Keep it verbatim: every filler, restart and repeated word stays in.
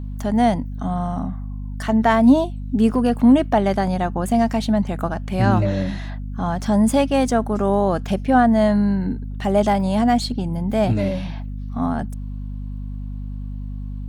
저는 어, 간단히 미국의 국립발레단이라고 생각하시면 될 것 같아요. 네. 어, 전 세계적으로 대표하는 발레단이 하나씩 있는데 네. 어,